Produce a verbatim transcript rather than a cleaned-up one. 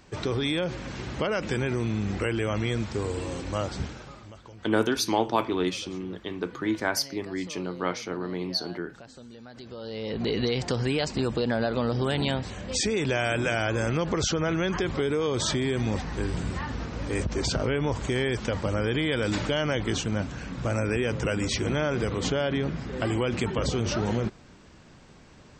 Estos días para tener un relevamiento más. Another small population in the pre-Caspian region of Russia remains under. Caso emblemático de, de, de estos días, digo, pueden hablar con los dueños. Sí, la, la, la, no personalmente, pero sí hemos, eh, este, sabemos que esta panadería, la Lucana, que es una panadería tradicional de Rosario, al igual que pasó en su momento.